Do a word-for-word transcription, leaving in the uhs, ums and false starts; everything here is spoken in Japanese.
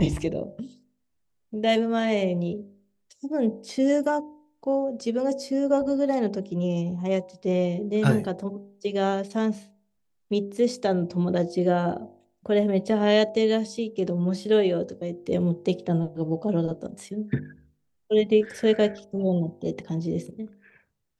ですけど、だいぶ前に、多分中学校、自分が中学ぐらいの時に流行ってて、で、なんか友達がさん、みっつ下の友達が、これめっちゃ流行ってるらしいけど面白いよとか言って持ってきたのがボカロだったんですよね。それで、それから聞くようになってって感じですね。